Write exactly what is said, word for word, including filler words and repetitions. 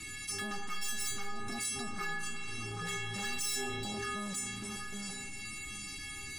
Наташа стала приступать. Наташа и Костя.